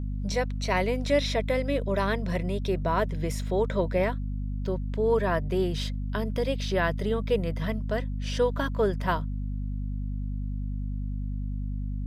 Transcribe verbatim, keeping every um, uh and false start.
जब challenger shuttle में उड़ान भरने के बाद विस्फोट हो गया तो पूरा देश अंतरिक्ष यात्रियों के निधन पर शोकाकुल था।